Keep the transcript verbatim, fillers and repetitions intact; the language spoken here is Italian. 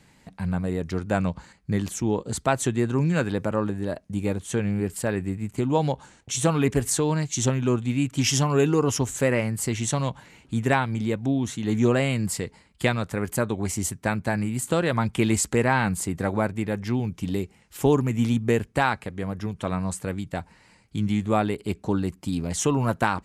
Anna Maria Giordano, nel suo spazio dietro ognuna delle parole della Dichiarazione Universale dei diritti dell'uomo ci sono le persone, ci sono i loro diritti, ci sono le loro sofferenze, ci sono i drammi, gli abusi, le violenze che hanno attraversato questi settanta anni di storia, ma anche le speranze, i traguardi raggiunti, le forme di libertà che abbiamo aggiunto alla nostra vita individuale e collettiva. È solo una tappa